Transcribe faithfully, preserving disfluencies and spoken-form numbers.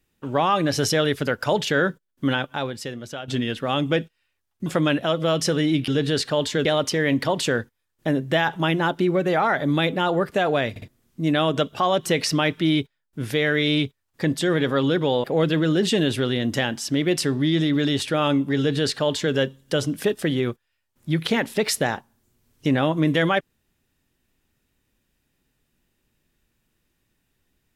wrong necessarily for their culture. I mean, I, I would say the misogyny is wrong, but from a relatively religious culture, egalitarian culture, and that might not be where they are. It might not work that way. You know, the politics might be very conservative or liberal, or the religion is really intense. Maybe it's a really, really strong religious culture that doesn't fit for you. You can't fix that. You know, I mean, there might